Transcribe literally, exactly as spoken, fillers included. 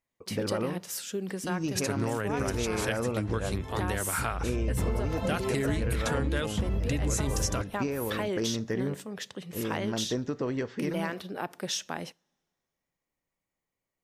Twitter, der hat es so schön gesagt. To Noreen branch effectively working on their behalf. That theory, it turned out, didn't seem to stop. Ja, falsch, in Anführungsstrichen falsch, gelernt und abgespeichert.